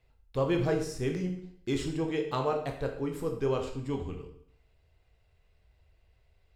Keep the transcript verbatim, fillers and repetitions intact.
তবে ভাই সেলিম, এ সুযোগে আমার একটা কৈফিয়ত দেওয়ার সুযোগ হলো।